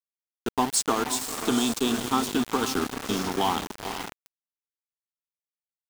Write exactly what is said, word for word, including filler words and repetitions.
The pump starts to maintain constant pressure in the line.